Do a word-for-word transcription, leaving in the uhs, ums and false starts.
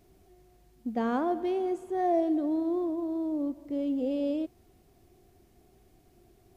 दाबे सलूक ये